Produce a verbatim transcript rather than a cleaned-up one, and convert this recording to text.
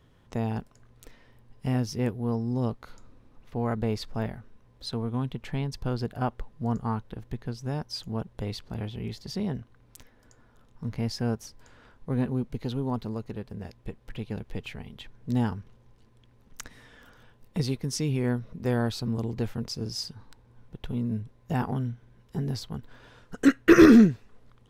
that as it will look for a bass player. So we're going to transpose it up one octave because that's what bass players are used to seeing. Okay, so it's we're going we, because we want to look at it in that particular pitch range. Now, as you can see here, there are some little differences between that one and this one.